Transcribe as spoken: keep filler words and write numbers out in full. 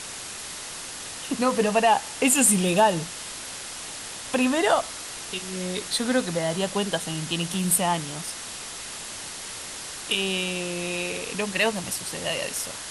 No, pero para, eso es ilegal. Primero, eh, yo creo que me daría cuenta si alguien tiene quince años. Eh, no creo que me suceda eso.